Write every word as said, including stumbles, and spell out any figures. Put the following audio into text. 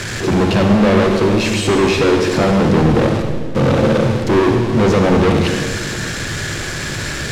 Şimdi kendimle alakalı hiçbir soru işareti kalmadığında e, bu ne zaman olur?